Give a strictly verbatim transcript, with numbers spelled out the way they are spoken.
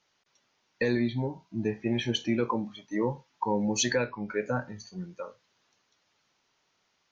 Él mismo define su estilo compositivo como música concreta e instrumental.